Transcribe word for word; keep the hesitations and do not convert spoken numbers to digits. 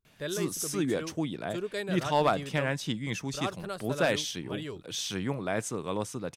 自四月初以来，立陶宛天然气运输系统不再使用使用来自俄罗斯的